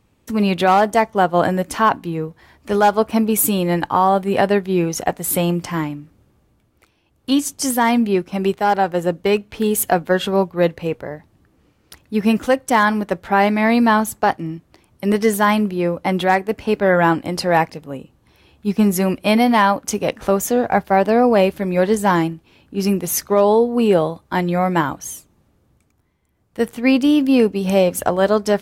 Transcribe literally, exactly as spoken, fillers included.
When you draw a deck level in the top view, the level can be seen in all of the other views at the same time. Each design view can be thought of as a big piece of virtual grid paper. You can click down with the primary mouse button in the design view and drag the paper around interactively. You can zoom in and out to get closer or farther away from your design using the scroll wheel on your mouse. The three D view behaves a little different